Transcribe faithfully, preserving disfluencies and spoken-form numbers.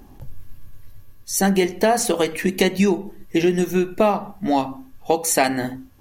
Saint-Gueltas aurait tué Cadio, et je ne veux pas, moi, Roxane.